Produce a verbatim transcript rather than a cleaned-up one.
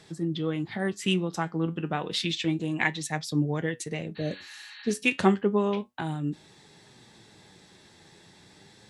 enjoying her tea. We'll talk a little bit about what she's drinking. I just have some water today, but just get comfortable. Um,